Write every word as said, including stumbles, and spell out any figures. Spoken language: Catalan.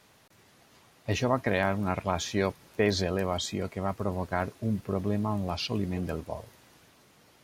Això va crear una relació pes-elevació que va provocar un problema en l'assoliment del vol.